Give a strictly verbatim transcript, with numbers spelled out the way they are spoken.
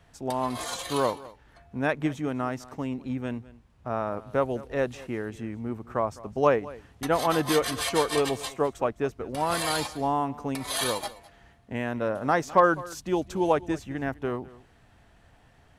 long stroke. And that gives you a nice, clean, even uh, beveled edge here as you move across the blade. You don't want to do it in short little strokes like this, but one nice, long, clean stroke. And uh, a nice, hard steel tool like this, you're going to have to